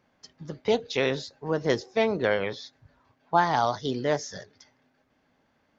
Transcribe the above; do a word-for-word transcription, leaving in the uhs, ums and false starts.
the pictures with his fingers while he listened.